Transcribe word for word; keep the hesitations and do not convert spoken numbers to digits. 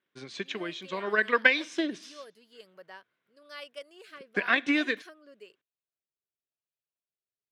in situations on a regular basis. The idea that